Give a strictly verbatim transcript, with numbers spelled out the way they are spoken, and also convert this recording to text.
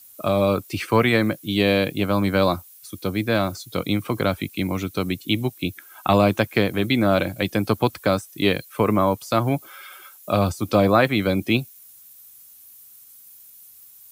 uh, tých fóriem je, je veľmi veľa. Sú to videá, sú to infografiky, môžu to byť e-booky, ale aj také webináre. Aj tento podcast je forma obsahu. Uh, sú to aj live eventy.